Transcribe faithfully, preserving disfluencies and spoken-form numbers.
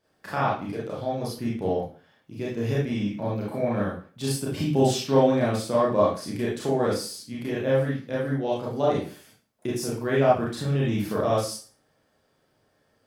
cop, you get the homeless people, you get the hippie on the corner, just the people strolling out of Starbucks, you get tourists, you get every every walk of life. It's a great opportunity for us